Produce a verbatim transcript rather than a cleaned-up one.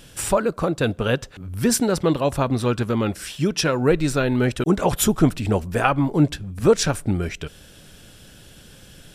volle Content-Brett, Wissen, das man drauf haben sollte, wenn man future-ready sein möchte und auch zukünftig noch werben und wirtschaften möchte.